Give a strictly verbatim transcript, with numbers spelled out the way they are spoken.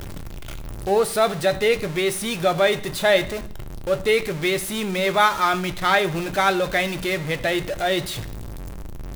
ओ सब जतेक बेसी गबैत छथि ओतेक बेसी मेवा आ मिठाइ हुनका लोकनिकेँ भेटैत अछि।